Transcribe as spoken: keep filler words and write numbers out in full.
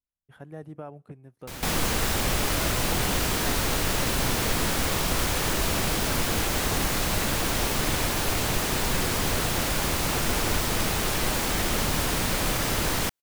يخليها دي بقى ممكن نفضل.